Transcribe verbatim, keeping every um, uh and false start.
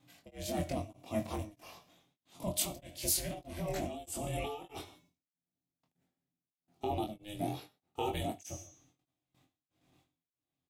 유지했던 벌판입니다. 고쳐낼 기술이라도 해오면 소리야. 아마도 네가 아베였죠.